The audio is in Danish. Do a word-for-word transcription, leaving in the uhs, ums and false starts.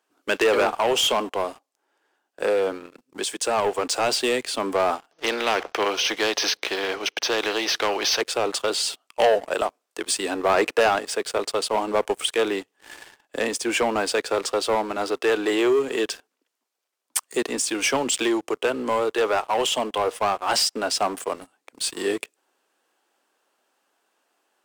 Men det at være afsondret, øh, hvis vi tager Owen Tassi, ikke, som var indlagt på psykiatrisk øh, hospital i Risskov i seksoghalvtreds år, eller det vil sige, han var ikke der i seksoghalvtreds år, han var på forskellige øh, institutioner i seksoghalvtreds år, men altså det at leve et, et institutionsliv på den måde, det at være afsondret fra resten af samfundet, kan man sige, ikke?